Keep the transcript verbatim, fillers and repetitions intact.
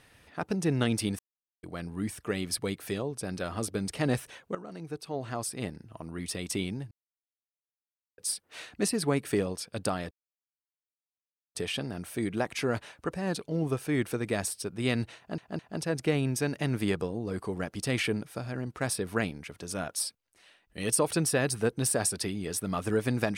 happened in nineteen thirty when Ruth Graves Wakefield and her husband Kenneth were running the Toll House Inn on Route eighteen. Missus Wakefield, a dietitian and food lecturer, prepared all the food for the guests at the inn and, and, and had gained an enviable local reputation for her impressive range of desserts. It's often said that necessity is the mother of invention.